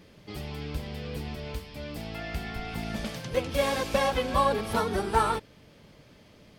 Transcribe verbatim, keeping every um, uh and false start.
They get up every morning from the lot.